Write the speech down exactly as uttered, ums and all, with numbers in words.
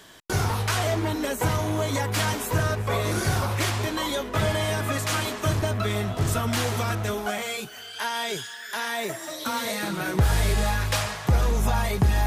I am in the zone where you can't stop it. Hitting in your body, I feel straight for the bin. So move out the way. I, I, I am a rider, provider.